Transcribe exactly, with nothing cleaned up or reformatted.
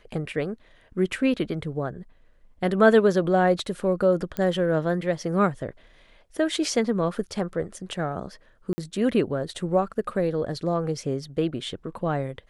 entering, retreated into one, and Mother was obliged to forego the pleasure of undressing Arthur, so she sent him off with Temperance and Charles, whose duty it was to rock the cradle as long as his babyship required.